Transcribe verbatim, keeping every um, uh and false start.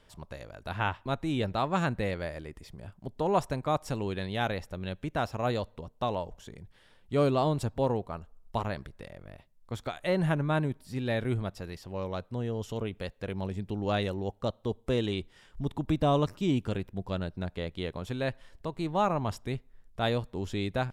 T V:ltä. Häh? Mä tiedän, tää on vähän T V-elitismiä, mutta tollasten katseluiden järjestäminen pitäisi rajoittua talouksiin, joilla on se porukan parempi T V. Koska enhän mä nyt silleen ryhmächatissa voi olla, että no joo, sori Petteri, mä olisin tullut äijän luo kattoo peliä, mut kun pitää olla kiikarit mukana, että näkee kiekon. Silleen toki varmasti tää johtuu siitä,